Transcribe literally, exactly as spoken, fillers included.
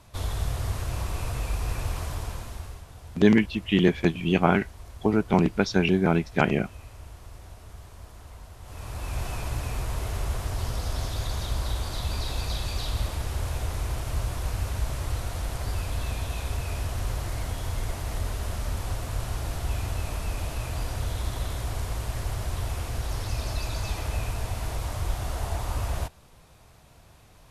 Démultiplie l'effet du virage, projetant les passagers vers l'extérieur.